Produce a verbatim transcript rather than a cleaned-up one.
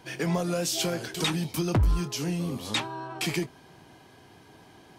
In my last track, don't be pull up in your dreams. Kick it.